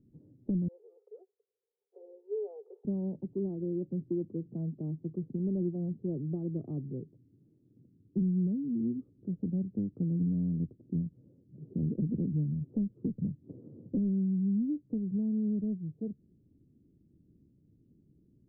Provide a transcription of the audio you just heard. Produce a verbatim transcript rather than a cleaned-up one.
Sono oculare io consiglio prestante questo me ne vivono sia bardo update. Noi questo bardo kolejna lekcja dzisiaj odrodzona. Są świetne. Jest z nami reżyser